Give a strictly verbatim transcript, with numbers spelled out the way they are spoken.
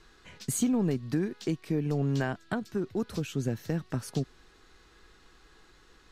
Si l'on est deux et que l'on a un peu autre chose à faire parce qu'on